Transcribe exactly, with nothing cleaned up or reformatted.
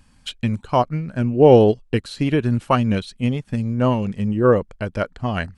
in cotton and wool exceeded in fineness anything known in Europe at that time.